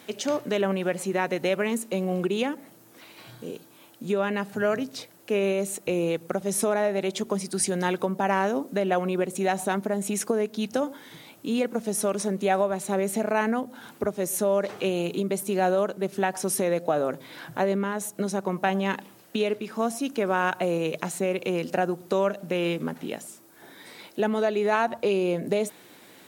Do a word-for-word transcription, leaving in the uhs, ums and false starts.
Hecho de la Universidad de Debrecen en Hungría, eh, Joanna Florich, que es eh, profesora de Derecho Constitucional Comparado de la Universidad San Francisco de Quito, y el profesor Santiago Basabe Serrano, profesor eh, investigador de Flaxo C de Ecuador. Además, nos acompaña Pierre Pijosi, que va eh, a ser el traductor de Matías. La modalidad eh, de